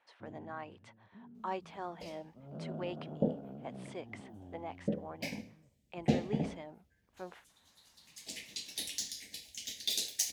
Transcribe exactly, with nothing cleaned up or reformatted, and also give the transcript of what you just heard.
for the night, I tell him to wake me at six the next morning and release him from